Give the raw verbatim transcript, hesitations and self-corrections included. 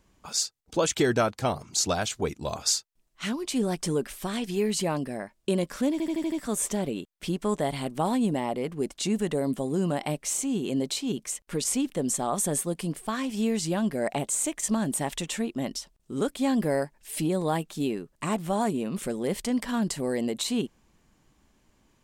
PlushCare.com slash weight loss. How would you like to look five years younger? In a clinical study, people that had volume added with Juvederm Voluma X C in the cheeks perceived themselves as looking five years younger at six months after treatment. Look younger, feel like you. Add volume for lift and contour in the cheek.